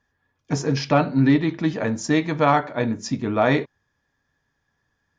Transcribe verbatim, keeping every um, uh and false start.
Es entstanden lediglich ein Sägewerk, eine Ziegelei